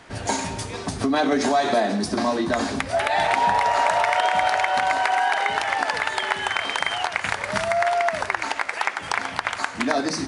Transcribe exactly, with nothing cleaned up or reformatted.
From Average White Band, Mister Molly Duncan. You know, this is